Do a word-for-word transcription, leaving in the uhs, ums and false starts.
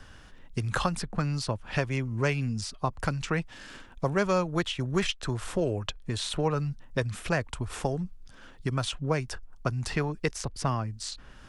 In consequence of heavy rains upcountry, a river which you wish to ford is swollen and flecked with foam. You must wait until it subsides.